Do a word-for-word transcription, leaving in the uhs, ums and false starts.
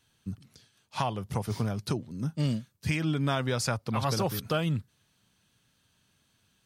halvprofessionell ton. Mm. Till när vi har sett dem ja, ha spelat ofta in.